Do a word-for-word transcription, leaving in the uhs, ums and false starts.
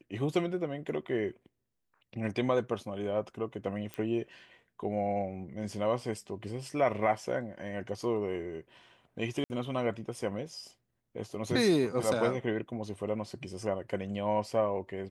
Y justamente también creo que en el tema de personalidad, creo que también influye, como mencionabas esto, quizás la raza, en, en el caso de... Me dijiste que tienes una gatita siamés. Esto, no sé si Sí, o me la puedes sea, describir como si fuera, no sé, quizás ca- cariñosa o que es